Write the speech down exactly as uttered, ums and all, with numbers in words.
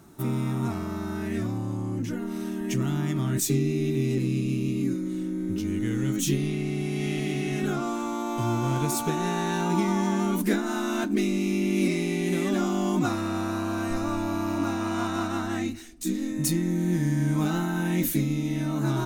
Dry martini, jigger of gin. Oh, what a spell you've got me in. Oh my, oh my, do, do I feel high?